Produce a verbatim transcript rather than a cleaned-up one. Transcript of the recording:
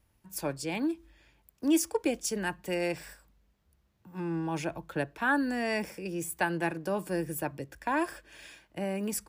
co dzień, nie skupiać się na tych może oklepanych i standardowych zabytkach, nie